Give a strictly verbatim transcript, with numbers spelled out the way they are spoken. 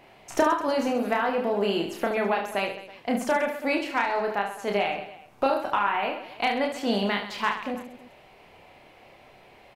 Stop losing valuable leads from your website and start a free trial with us today. Both I and the team at Chat